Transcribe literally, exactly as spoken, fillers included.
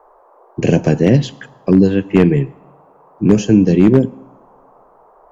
Repetesc el desafiament: no se'n deriva